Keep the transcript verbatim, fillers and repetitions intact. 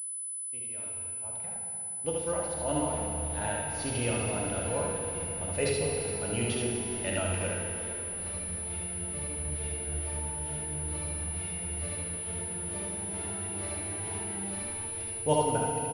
C G Online podcast. Look for us online at c g online dot org, on Facebook, on YouTube, and on Twitter. Welcome back.